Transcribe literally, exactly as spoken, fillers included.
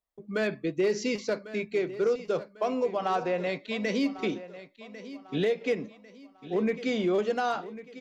में विदेशी शक्ति के विरुद्ध पंग बना देने की नहीं थी, लेकिन उनकी योजना